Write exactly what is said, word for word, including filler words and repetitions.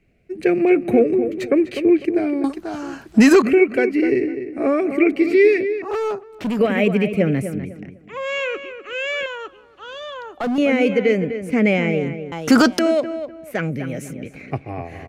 정말 공처럼 키울 기다. 니도 그럴 거지. 어, 그럴 기지. 어. 그리고 아이들이 태어났습니다. 언니의 아이들은 사내 아이, 그것도 쌍둥이였습니다.